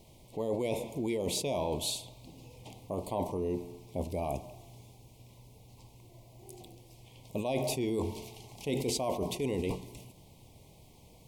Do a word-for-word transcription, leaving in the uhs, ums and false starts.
wherewith we ourselves are comforted of God. I'd like to take this opportunity